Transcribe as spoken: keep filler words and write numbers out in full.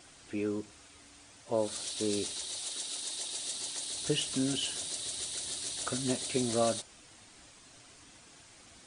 view of the pistons, connecting rod